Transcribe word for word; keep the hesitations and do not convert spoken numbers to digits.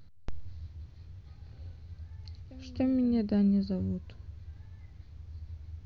что меня даня зовут